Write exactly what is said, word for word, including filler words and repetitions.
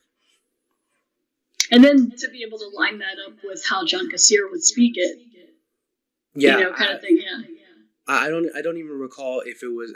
And then to be able to line that up with how John Kassir would speak it, yeah, you know, kind I, of thing. Yeah. I don't. I don't even recall if it was.